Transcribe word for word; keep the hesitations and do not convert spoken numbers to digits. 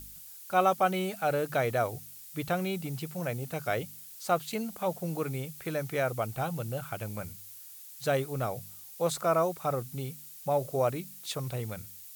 कालापानी आरो गाइडआव बिथांनि दिन्थिफुंनायनि थाखाय साबसिन फावखुंगुरनि फिल्मफेयार बान्था मोननो हादोंमोन, जाय उनाव अस्कारआव भारतनि मावख'आरि थिसनथायमोन।